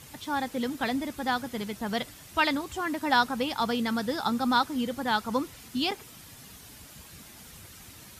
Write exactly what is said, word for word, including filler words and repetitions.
கலாச்சாரத்திலும் கலந்திருப்பதாக தெரிவித்த அவர், பல நூற்றாண்டுகளாகவே அவை நமது அங்கமாக இருப்பதாகவும் இயற்கை